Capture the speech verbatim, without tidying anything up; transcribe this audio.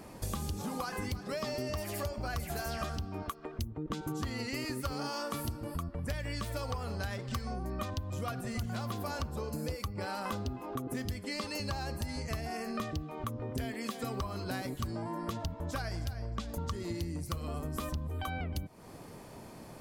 You are the great provider, Jesus. There is someone like you. You are the Alpha and Omega, the beginning and the end. There is someone like you, Chai, Jesus.